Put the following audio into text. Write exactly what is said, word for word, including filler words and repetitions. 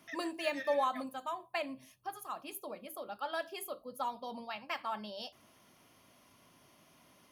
มึงเตรียมตัวมึงจะต้องเป็นเพื่อนเจ้าสาวที่สวยที่สุดแล้วก็เลิศที่สุดกูจองตัวมึงไว้ตั้งแต่ตอนนี้